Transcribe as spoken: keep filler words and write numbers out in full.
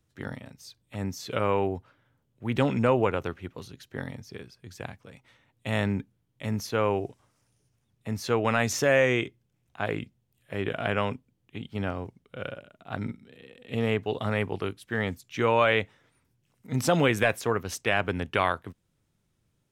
experience. And so we don't know what other people's experience is exactly. And and so and so when I say I I, I don't, you know, uh, I'm unable unable to experience joy, in some ways that's sort of a stab in the dark.